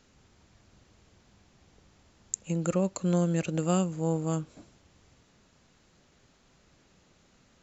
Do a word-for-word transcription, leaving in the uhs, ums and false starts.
игрок номер два вова